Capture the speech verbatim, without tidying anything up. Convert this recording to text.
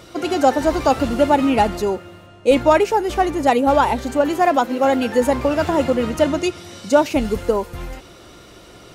থেকে যথাযথ তথ্য দিতে পারেনি রাজ্য। এরপরই সন্দেশখালীতে জারি হওয়া একশো চুয়াল্লিশ ধারা বাতিল করার নির্দেশ দেন কলকাতা হাইকোর্টের বিচারপতি যশ সেনগুপ্ত।